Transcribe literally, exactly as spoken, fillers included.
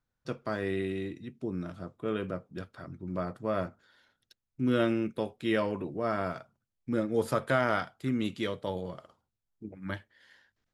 จะไปญี่ปุ่นนะครับก็เลยแบบอยากถามคุณบาสว่าเมืองโตเกียวหรือว่าเมืองโอซาก้าที่มีเกียวโตอ่ะงงไหม